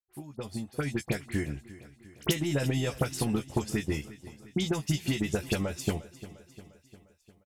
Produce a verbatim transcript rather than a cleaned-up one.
ou dans une feuille de calcul. Quelle est la meilleure façon de procéder? Identifiez les affirmations.